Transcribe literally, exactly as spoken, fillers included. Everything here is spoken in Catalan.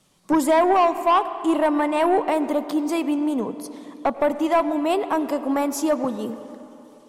Poseu-ho al foc i remeneu-ho entre quinze i vint minuts, a partir del moment en què comenci a bullir.